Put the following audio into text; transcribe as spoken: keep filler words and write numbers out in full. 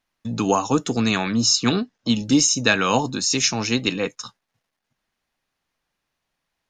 doit retourner en mission, ils décident alors de s'échanger des lettres.